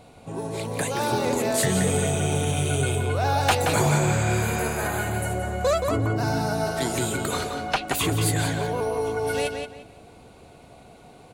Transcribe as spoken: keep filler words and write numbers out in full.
Kayak kunci Ligo, the future.